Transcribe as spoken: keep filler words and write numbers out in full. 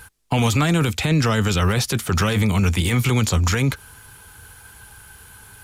Almost nine out of ten drivers arrested for driving under the influence of drink